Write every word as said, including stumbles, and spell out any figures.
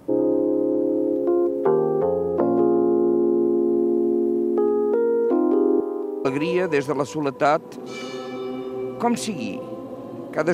Alegria des de la soledat, com sigui.